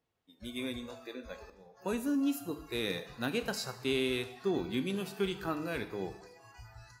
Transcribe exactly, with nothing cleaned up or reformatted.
右上に載ってるんだけども、ポイズンミストって投げた射程と弓の飛距離考えると